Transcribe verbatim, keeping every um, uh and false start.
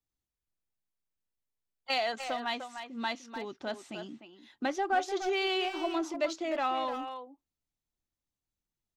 É, eu sou mais, mais culto, assim. Mas eu gosto de romance besteirol.